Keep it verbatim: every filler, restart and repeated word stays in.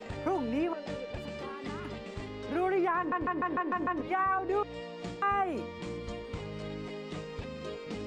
พรุ่งนี้วันหยุดราชการนะรู้หรือยังยาวด้วย